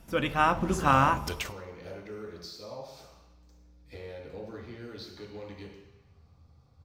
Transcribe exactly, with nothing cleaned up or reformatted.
สวัสดีครับคุณลูกค้า The terrain editor itself and over here is a good one to get